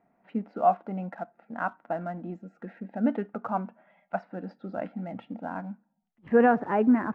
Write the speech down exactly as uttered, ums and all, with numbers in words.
viel zu oft in den Köpfen ab, weil man dieses Gefühl vermittelt bekommt. Was würdest du solchen Menschen sagen? Ich würde aus eigener